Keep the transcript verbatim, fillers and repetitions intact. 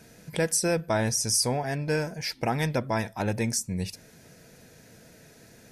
Plätze bei Saisonende sprangen dabei allerdings nicht.